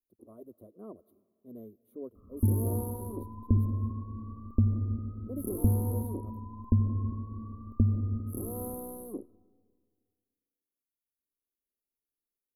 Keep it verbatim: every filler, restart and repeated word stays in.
to try the technology in a short open Tuesday, mitigating the risk of it.